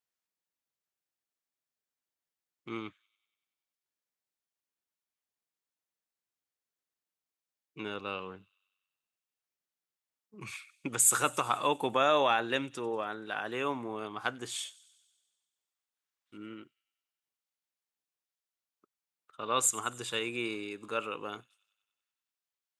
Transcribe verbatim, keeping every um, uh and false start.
إمم. يا لهوي! بس خدتوا حقكم بقى وعلّمتوا عل عليهم وما حدش إمم. خلاص ما حدش هييجي يتجرأ بقى.